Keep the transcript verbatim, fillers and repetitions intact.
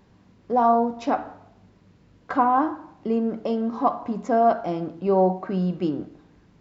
Lau Chiap Khai Lim Eng Hock Peter and Yeo Hwee Bin